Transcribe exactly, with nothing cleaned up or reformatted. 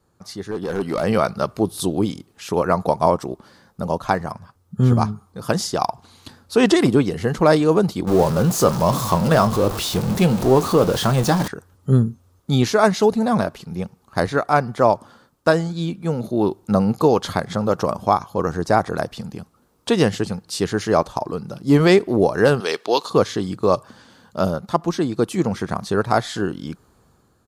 其实也是远远的不足以说让广告主能够看上它，是吧？很小。所以这里就引申出来一个问题，我们怎么衡量和评定播客的商业价值？嗯，你是按收听量来评定，还是按照单一用户能够产生的转化或者是价值来评定？这件事情其实是要讨论的，因为我认为播客是一个呃，它不是一个聚众市场，其实它是一